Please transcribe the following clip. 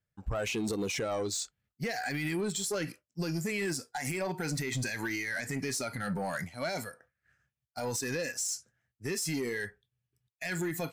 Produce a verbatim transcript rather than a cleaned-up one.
impressions on the shows. Yeah, I mean, it was just like, like the thing is, I hate all the presentations every year. I think they suck and are boring. However, I will say this. This year, every fucking